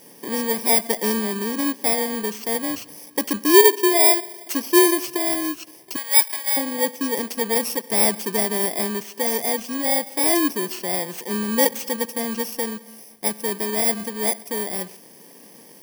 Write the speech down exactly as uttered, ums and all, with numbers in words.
We will have in the meeting following the service. It's a beautiful day to hear the stories, to recommend with you and to worship God together, and as well as you have found yourselves in the midst of a transition after the Lord Director of